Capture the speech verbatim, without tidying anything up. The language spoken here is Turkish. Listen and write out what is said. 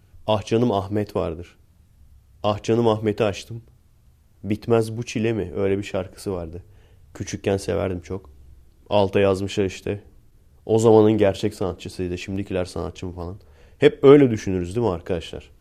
Ah canım Ahmet vardır. Ah canım Ahmet'i açtım. Bitmez bu çile mi? Öyle bir şarkısı vardı. Küçükken severdim çok. Alta yazmışlar işte. O zamanın gerçek sanatçısıydı. Şimdikiler sanatçı mı falan. Hep öyle düşünürüz değil mi arkadaşlar?